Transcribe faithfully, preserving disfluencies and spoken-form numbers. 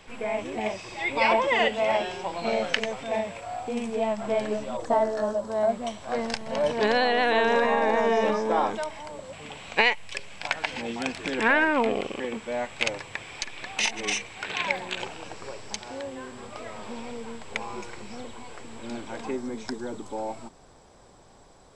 Ow. And then Octavia, make sure you grab the ball.